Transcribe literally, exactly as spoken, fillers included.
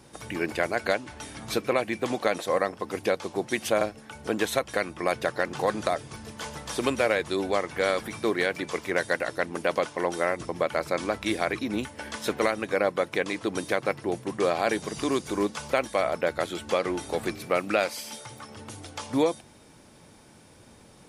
Direncanakan setelah ditemukan seorang pekerja toko pizza menyesatkan pelacakan kontak. Sementara itu, warga Victoria diperkirakan akan mendapat pelonggaran pembatasan lagi hari ini setelah negara bagian itu mencatat dua puluh dua hari berturut-turut tanpa ada kasus baru covid sembilan belas. Dua